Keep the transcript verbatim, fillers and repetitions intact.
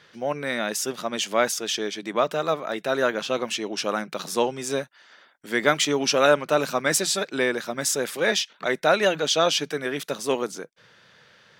שמונה, ה-עשרים וחמש שבע עשרה ש, שדיברת עליו, הייתה לי הרגשה גם שירושלים תחזור מזה, וגם כשירושלים הייתה ל-חמש עשרה הפרש, הייתה לי הרגשה שתנריף תחזור את זה.